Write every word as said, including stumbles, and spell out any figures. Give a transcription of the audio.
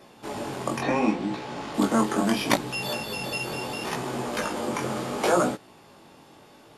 Obtained without permission. Kevin.